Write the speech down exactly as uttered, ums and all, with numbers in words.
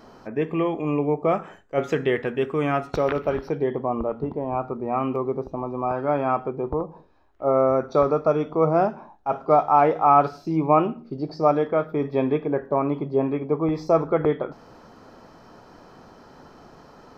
देख लो उन लोगों का कब से डेट है, देखो यहाँ से चौदह तारीख से डेट बन रहा है, ठीक है। यहाँ तो ध्यान दोगे तो समझ में आएगा। यहाँ पे देखो चौदह तारीख को है आपका I R C one physics वाले का, फिर जेनरिक इलेक्ट्रॉनिक जेनरिक, देखो ये सब का डेटा